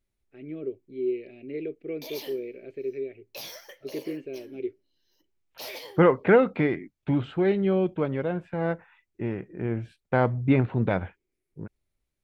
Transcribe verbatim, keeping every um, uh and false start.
añoro y anhelo pronto poder hacer ese viaje. ¿Tú qué piensas, Mario? Pero creo que tu sueño, tu añoranza eh, está bien fundada.